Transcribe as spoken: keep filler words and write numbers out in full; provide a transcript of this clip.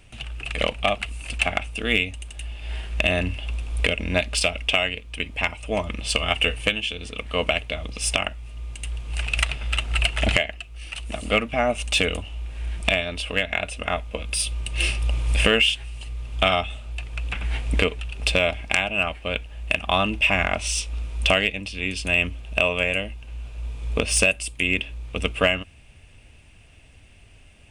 go up to path three and go to next target to be path one. So after it finishes, it'll go back down to the start. Okay, now go to path two, and we're going to add some outputs. First, uh, go to add an output, and on pass, target entity's name, elevator, with set speed, with a primary